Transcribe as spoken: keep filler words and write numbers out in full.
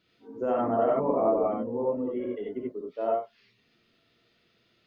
nzamaraho abantu bo muri egiputa